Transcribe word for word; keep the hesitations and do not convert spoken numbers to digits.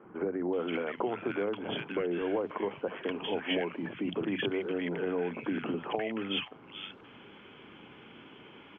very well uh, considered by a wide cross-section of Maltese people, people in, in old people's homes.